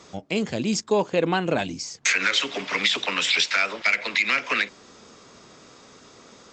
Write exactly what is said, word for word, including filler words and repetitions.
En Jalisco, Germán Rallis. Frenar su compromiso con nuestro Estado para continuar con el